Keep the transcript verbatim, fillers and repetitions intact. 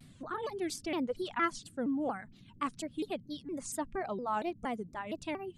I understand that he asked for more after he had eaten the supper allotted by the dietary.